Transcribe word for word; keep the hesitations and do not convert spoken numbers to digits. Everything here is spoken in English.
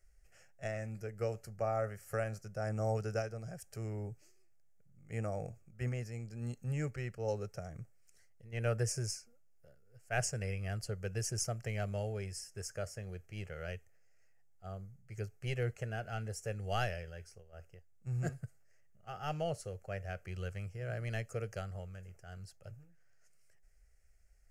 and uh, go to bar with friends that I know, that I don't have to, you know, be meeting the n new people all the time. And you know, this is a fascinating answer, but this is something I'm always discussing with Peter, right? Um, because Peter cannot understand why I like Slovakia. Mm-hmm. I'm also quite happy living here. I mean, I could have gone home many times, but mm-hmm.